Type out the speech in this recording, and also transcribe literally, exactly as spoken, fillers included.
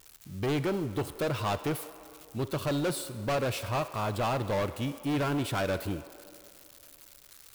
بیگم دختر حاطف متخلص برشحہ Qajar دور کی ایرانی شاعرہ تھیں۔